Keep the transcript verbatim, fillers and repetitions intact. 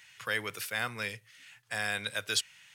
pray with the family. And at this